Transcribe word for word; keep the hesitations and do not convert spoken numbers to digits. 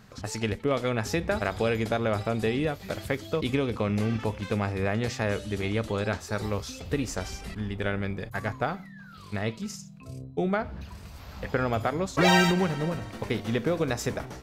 Así que les pego acá una Z para poder quitarle bastante vida. Perfecto. Y creo que con un poquito más de daño ya debería poder hacer los trizas, literalmente. Acá está. Una X. Pumba. Espero no matarlos. No, no, no mueran, no mueran. Ok, y le pego con la Z.